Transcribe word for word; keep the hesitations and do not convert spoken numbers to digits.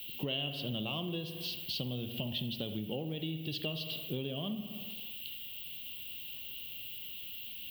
graphs and alarm lists, some of the functions that we've already discussed early on.